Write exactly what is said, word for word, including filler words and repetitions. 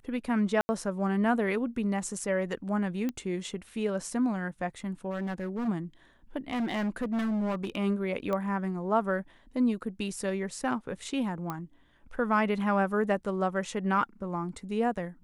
To become jealous of one another, it would be necessary that one of you two should feel a similar affection for another woman. But M M could no more be angry at your having a lover than you could be so yourself if she had one, provided, however, that the lover should not belong to the other.